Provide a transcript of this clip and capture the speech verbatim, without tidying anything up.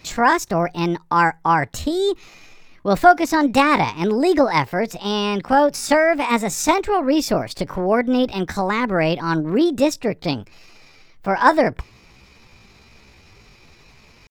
Trust, or N R R T, will focus on data and legal efforts and, quote, serve as a central resource to coordinate and collaborate on redistricting for other